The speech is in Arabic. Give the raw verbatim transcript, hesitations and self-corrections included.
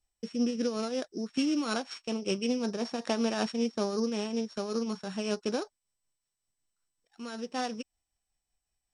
شايفين بيجروا ورايا، وفي ما أعرفش كانوا جايبين المدرسة كاميرا عشان يصورونا يعني، يصوروا المسرحية وكده. مع بتاع الفي